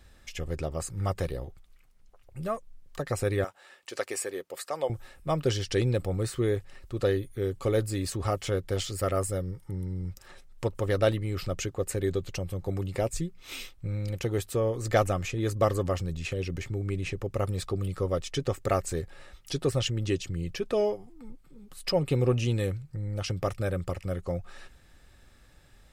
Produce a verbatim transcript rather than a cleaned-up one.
dla Was materiał. No, taka seria, czy takie serie powstaną. Mam też jeszcze inne pomysły. Tutaj koledzy i słuchacze też zarazem podpowiadali mi już na przykład serię dotyczącą komunikacji, czegoś, co zgadzam się, jest bardzo ważne dzisiaj, żebyśmy umieli się poprawnie skomunikować, czy to w pracy, czy to z naszymi dziećmi, czy to z członkiem rodziny, naszym partnerem, partnerką.